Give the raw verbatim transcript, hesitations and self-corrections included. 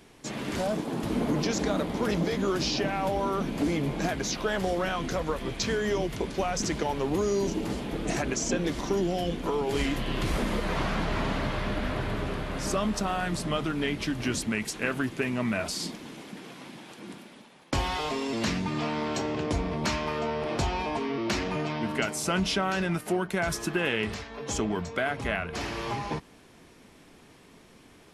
We just got a pretty vigorous shower. We had to scramble around, cover up material, put plastic on the roof, had to send the crew home early. Sometimes Mother Nature just makes everything a mess. We've got sunshine in the forecast today, so we're back at it.